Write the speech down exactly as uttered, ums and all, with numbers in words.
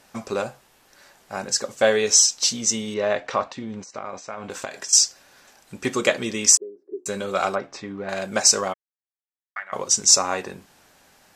sampler, and it's got various cheesy uh, cartoon style sound effects. And people get me these things because they know that I like to uh, mess around, find out what's inside and